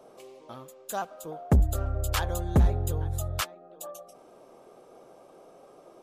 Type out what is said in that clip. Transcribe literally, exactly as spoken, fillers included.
Uh, couple, I don't like those.